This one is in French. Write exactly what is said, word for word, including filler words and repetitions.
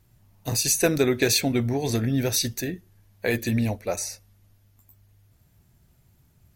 Un système d'allocation de bourses de l'université a été mis en place.